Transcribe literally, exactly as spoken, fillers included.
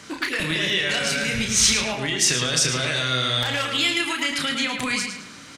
Oui, euh, dans une émission. Oui, c'est vrai, c'est vrai. Euh... Alors, rien ne vaut d'être dit en poésie.